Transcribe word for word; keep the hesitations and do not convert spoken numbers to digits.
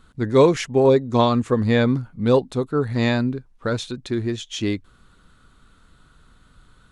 The gauche boy gone from him, Milt took her hand, pressed it to his cheek.